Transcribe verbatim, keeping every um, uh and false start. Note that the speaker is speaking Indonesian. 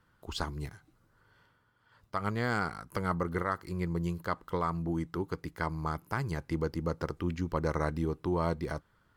kusamnya. Tangannya tengah bergerak ingin menyingkap kelambu itu ketika matanya tiba-tiba tertuju pada radio tua di atas.